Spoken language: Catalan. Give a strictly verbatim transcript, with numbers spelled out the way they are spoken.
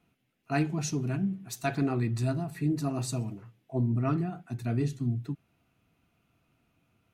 L'aigua sobrant està canalitzada fins a la segona, on brolla a través d'un tub.